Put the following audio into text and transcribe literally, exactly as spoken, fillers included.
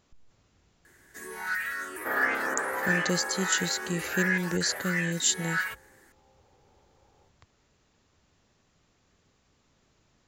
фантастический фильм бесконечный